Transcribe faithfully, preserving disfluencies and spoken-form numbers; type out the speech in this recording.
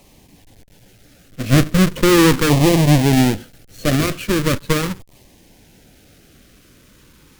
J'ai plus trop l'occasion d'y venir. Ça marche, Watson ?